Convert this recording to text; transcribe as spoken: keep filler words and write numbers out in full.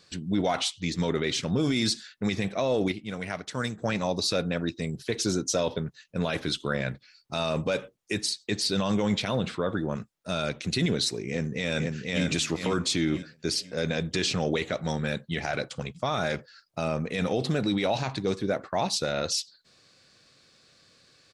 We watch these motivational movies and we think, oh, we, you know, we have a turning point and all of a sudden everything fixes itself and, and life is grand. Uh, but it's, it's an ongoing challenge for everyone uh, continuously. And, and, and, and you just referred and, to and, this, an additional wake up moment you had at twenty-five. Um, and ultimately we all have to go through that process